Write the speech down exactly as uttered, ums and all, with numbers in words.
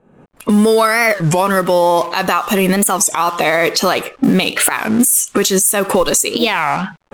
more vulnerable about putting themselves out there to like make friends, which is so cool to see. Yeah.